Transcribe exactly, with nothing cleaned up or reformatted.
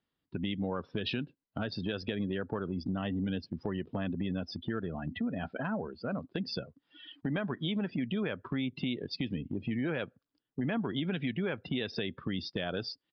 To be more efficient, I suggest getting to the airport at least ninety minutes before you plan to be in that security line. Two and a half hours? I don't think so. Remember, even if you do have pre-T, excuse me, if you do have, remember, even if you do have T S A pre-status,